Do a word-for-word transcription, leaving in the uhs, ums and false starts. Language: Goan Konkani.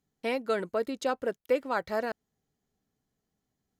हें गणपतीच्या प्रत्येक वाठारांत